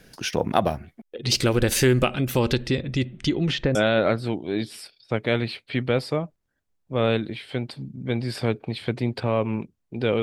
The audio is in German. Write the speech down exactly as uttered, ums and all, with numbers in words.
gestorben. Aber ich glaube, der Film beantwortet die, die, die Umstände. Äh, also ich sag ehrlich, viel besser, weil ich finde, wenn die es halt nicht verdient haben, der